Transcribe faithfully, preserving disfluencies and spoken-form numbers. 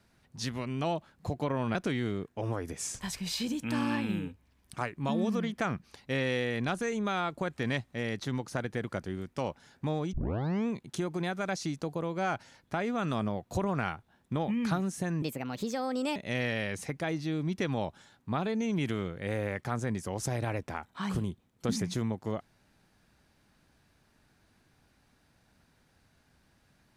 自分の心の中という思いです。確かに知りたい。はい、まあ、オードリー・タン、えー、なぜ今こうやってね、えー、注目されているかというと、もう記憶に新しいところが台湾のあのコロナの感染率がもう非常にね、うん、えー、世界中見ても稀に見る、えー、感染率を抑えられた国として注目、はい、うん